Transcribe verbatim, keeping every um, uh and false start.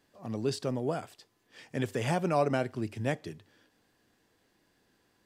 on a list on the left. And if they haven't automatically connected,